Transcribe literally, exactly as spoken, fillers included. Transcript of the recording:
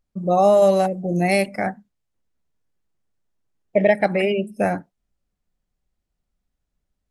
Bola, boneca, quebra-cabeça.